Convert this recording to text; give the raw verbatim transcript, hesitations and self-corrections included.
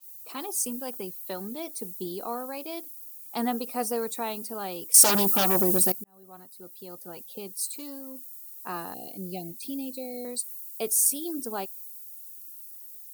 kind of seemed like they filmed it to be R-rated. And then because they were trying to, like, Sony probably was like, no, we want it to appeal to, like, kids too, uh, and young teenagers. It seemed like